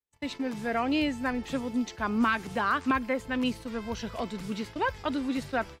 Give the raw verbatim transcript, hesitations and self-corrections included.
Jesteśmy w Weronie, jest z nami przewodniczka Magda. Magda jest na miejscu we Włoszech od dwudziestu lat. Od dwudziestu lat